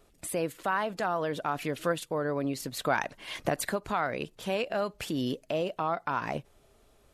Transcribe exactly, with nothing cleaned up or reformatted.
Save five dollars off your first order when you subscribe. That's Kopari, K O P A R I.